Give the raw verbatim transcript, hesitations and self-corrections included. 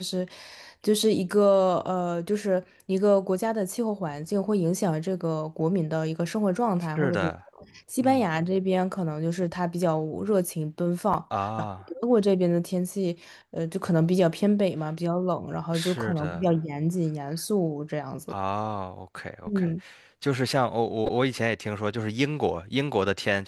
是，就是一个呃，就是一个国家的气候环境会影响这个国民的一个生活状态，或者比如是的，说西班嗯牙这边可能就是它比较热情奔放，然后啊，德国这边的天气，呃，就可能比较偏北嘛，比较冷，然后就可能比是的。较严谨严肃这样子。啊，OK OK，嗯，就是像我我我以前也听说，就是英国英国的天